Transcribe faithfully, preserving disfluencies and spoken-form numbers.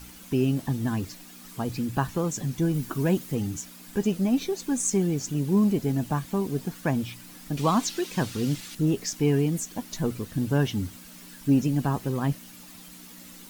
being a knight, fighting battles and doing great things. But Ignatius was seriously wounded in a battle with the French, and whilst recovering he experienced a total conversion. Reading about the life